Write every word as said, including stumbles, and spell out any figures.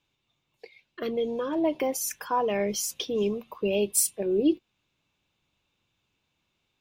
An analogous color scheme creates a rich